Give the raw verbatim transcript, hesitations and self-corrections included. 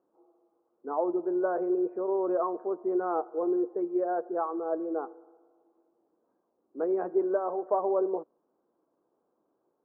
نعوذ بالله من شرور أنفسنا ومن سيئات أعمالنا. من يهد الله فهو المهتد